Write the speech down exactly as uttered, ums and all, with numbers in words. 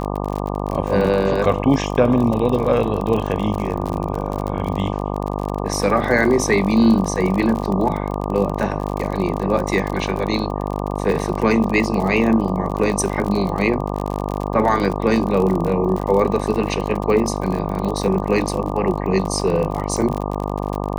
آه فكرتوش تعمل الموضوع ده بقى دول الخليج دي؟ الصراحة يعني سايبين سايبين الطموح لوقتها. يعني دلوقتي احنا شغالين في, في كلاينت بيز معين ومع كلاينتس بحجم معين. طبعا الكلاينت لو لو الحوار ده فضل شغال كويس هنوصل لكلاينتس اكبر وكلاينتس احسن.